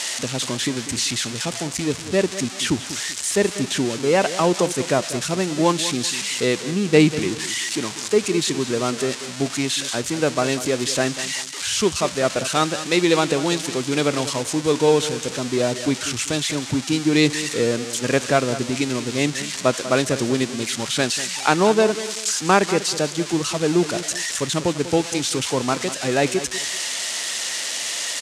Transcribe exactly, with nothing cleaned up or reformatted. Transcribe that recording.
They have considered this season. They have conceded thirty-two. thirty-two. They are out of the cup. They haven't won since uh, mid-April. You know, take it easy with Levante. Bookies. I think that Valencia this time should have the upper hand. Maybe Levante wins because you never know how football goes. There can be a quick suspension, quick injury, um, the red card at the beginning of the game. But Valencia to win it makes more sense. Another markets that you could have a look at. For example, the both teams to score market. I like it.